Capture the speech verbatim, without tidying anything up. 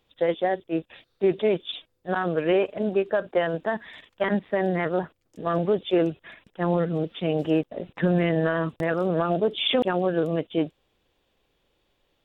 Stajati Titich Namre Indica Delta Cancer Never Mango Chill Kamuru Chingi Tumina Never Mango Chu Kamuru Machid